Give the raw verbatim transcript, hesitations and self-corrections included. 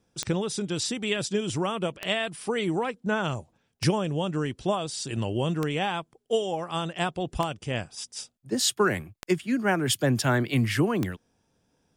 Can listen to C B S News Roundup ad-free right now. Join Wondery Plus in the Wondery app or on Apple Podcasts. This spring, if you'd rather spend time enjoying your